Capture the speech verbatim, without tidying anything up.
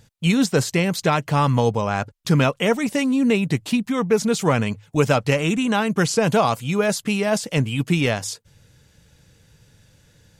Use the Stamps dot com mobile app to mail everything you need to keep your business running with up to eighty-nine percent off U S P S and U P S.